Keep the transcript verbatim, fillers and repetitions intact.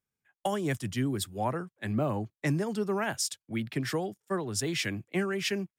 All you have to do is water and mow, and they'll do the rest. Weed control, fertilization, aeration,